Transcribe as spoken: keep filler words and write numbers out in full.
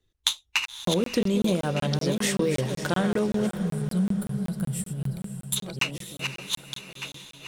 Owaitu niine yabandize kushwera kandi obwe